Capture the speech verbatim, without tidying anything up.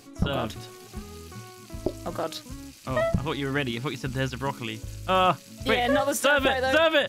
Served. Oh god. Oh, I thought you were ready. I thought you said there's the broccoli. Uh, wait, yeah, not the stir fry, though. Serve it!